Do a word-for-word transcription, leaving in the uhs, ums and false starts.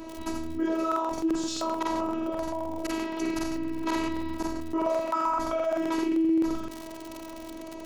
belongs